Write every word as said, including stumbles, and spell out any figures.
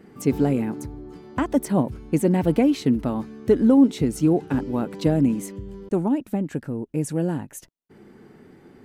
layout. At the top is a navigation bar that launches your at-work journeys. The right ventricle is relaxed.